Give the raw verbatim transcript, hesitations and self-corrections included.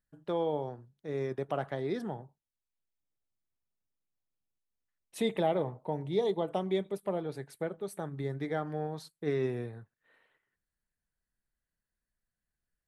salto, eh, de paracaidismo. Sí, claro, con guía, igual también pues para los expertos también digamos, eh,